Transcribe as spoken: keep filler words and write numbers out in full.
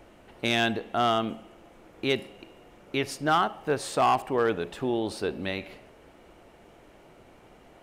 And um, it, it's not the software, the tools that make